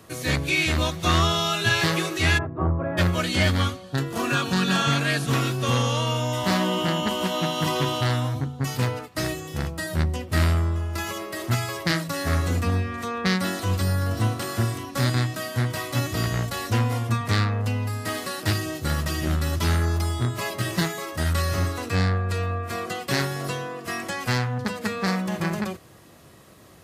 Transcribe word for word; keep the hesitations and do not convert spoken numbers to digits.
Se equivocó la que un día compré por yegua, una mula resultó.